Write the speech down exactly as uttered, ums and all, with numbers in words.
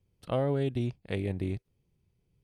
R O A D A N D.